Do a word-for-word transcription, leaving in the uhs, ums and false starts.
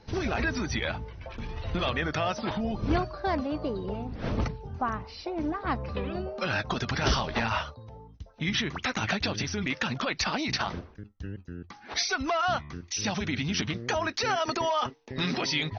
未来的自己。老年的他似乎尤克里里、瓦式蜡烛，呃，过得不太好呀。于是他打开召集孙理，赶快查一查。什么？消费比平均水平高了这么多？嗯，不行，